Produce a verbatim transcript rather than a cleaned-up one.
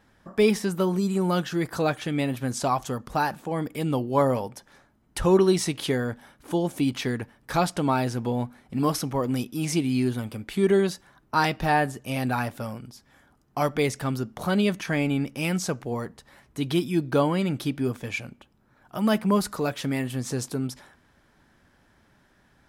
Base is the leading luxury collection management software platform in the world. Totally secure, full-featured, customizable, and most importantly, easy to use on computers, iPads, and iPhones. ArtBase comes with plenty of training and support to get you going and keep you efficient. Unlike most collection management systems,